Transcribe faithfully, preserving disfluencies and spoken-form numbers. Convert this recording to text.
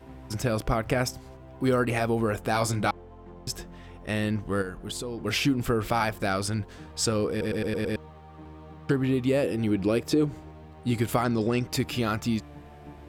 Tales podcast. We already have over a thousand dollars, and we're we're so we're shooting for five thousand. So if you contributed yet and you would like to, you could find the link to Chianti's